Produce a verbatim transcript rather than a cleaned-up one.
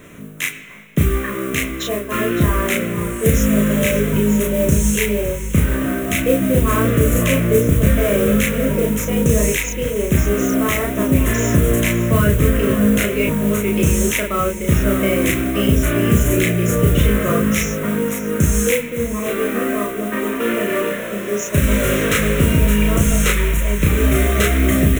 Check out time. This hotel is very serious. If you have visited this hotel, you can send your experiences via comments. For booking or get more details about this hotel, please please read description box. If you have any problem booking a room in this hotel, you can drop a comment and we will help you.